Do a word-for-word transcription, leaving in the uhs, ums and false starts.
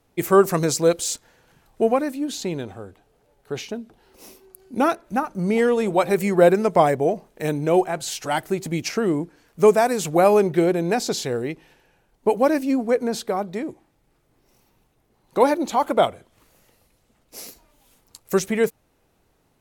You've heard from his lips. Well, what have you seen and heard, Christian? Not, not merely what have you read in the Bible and know abstractly to be true, though that is well and good and necessary, but what have you witnessed God do? Go ahead and talk about it. First Peter